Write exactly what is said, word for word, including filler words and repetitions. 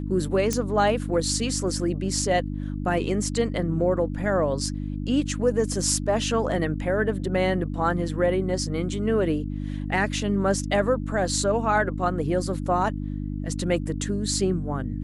whose ways of life were ceaselessly beset by instant and mortal perils, each with its especial and imperative demand upon his readiness and ingenuity, action must ever press so hard upon the heels of thought as to make the two seem one.